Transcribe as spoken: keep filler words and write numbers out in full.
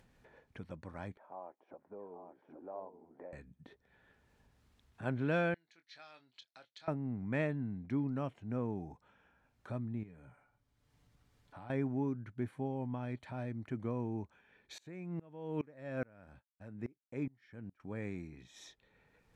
to the bright hearts of those long dead, and learn to chant a tongue men do not know. Come near. I would, before my time to go, sing of old era and the ancient ways.